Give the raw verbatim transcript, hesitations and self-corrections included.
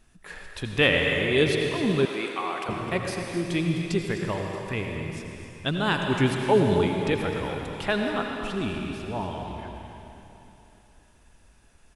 Today is only the art of executing difficult things, and that which is only difficult cannot please long.